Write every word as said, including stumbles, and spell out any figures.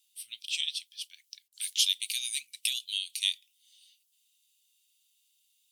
from an opportunity perspective, actually, because I think the gilt market